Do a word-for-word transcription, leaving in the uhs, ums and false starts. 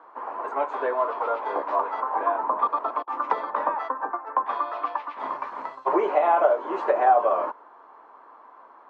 As much as they want to put up with it, probably bad. We had a, used to have a